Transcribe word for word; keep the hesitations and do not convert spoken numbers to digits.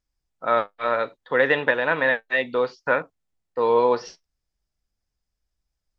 अ, अ, थोड़े दिन पहले ना मेरा एक दोस्त था, तो